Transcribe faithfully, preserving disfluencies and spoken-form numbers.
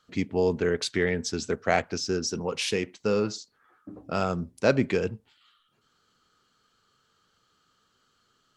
people, their experiences, their practices, and what shaped those. Um, that'd be good.